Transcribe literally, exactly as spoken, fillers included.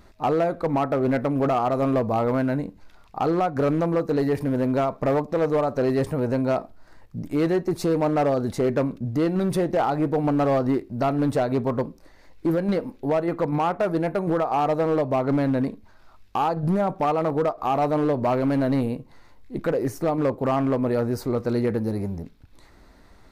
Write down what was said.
అల్లా యొక్క మాట వినటం కూడా ఆరాధనలో భాగమేనని అల్లా గ్రంథంలో తెలియజేసిన విధంగా, ప్రవక్తల ద్వారా తెలియజేసిన విధంగా ఏదైతే చేయమన్నారో అది చేయటం, దేని నుంచి అయితే ఆగిపోమన్నారో అది దాని నుంచి ఆగిపోవటం, ఇవన్నీ వారి యొక్క మాట వినటం కూడా ఆరాధనలో భాగమేనని, ఆజ్ఞా పాలన కూడా ఆరాధనలో భాగమేనని ఇక్కడ ఇస్లాంలో, ఖురాన్లో మరియు హదీసుల్లో తెలియజేయడం జరిగింది.